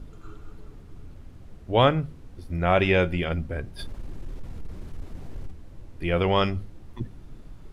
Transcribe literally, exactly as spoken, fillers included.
One is Nadia the Unbent. The other one